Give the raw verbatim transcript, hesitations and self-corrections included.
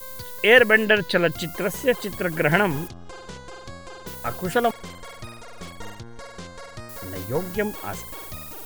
Airbender चलच्चित्रस्य चित्रग्रहणम् अकुशलं न योग्यम् आसीत्।